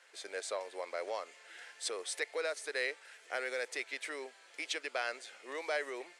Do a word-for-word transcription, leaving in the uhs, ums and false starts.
listen to their songs one by one. So stick with us today, and we're going to take you through each of the bands room by room.